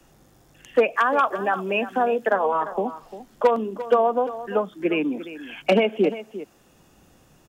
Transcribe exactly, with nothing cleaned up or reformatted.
se haga una mesa de trabajo con todos los gremios. Es decir,